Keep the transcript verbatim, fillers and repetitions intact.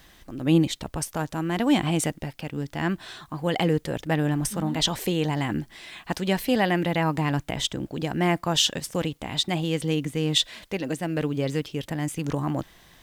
Mondom, én is tapasztaltam, mert olyan helyzetbe kerültem, ahol előtört belőlem a szorongás, a félelem. Hát ugye a félelemre reagál a testünk, ugye a mellkas szorítás, nehéz légzés, tényleg az ember úgy érzi, hogy hirtelen szívrohamot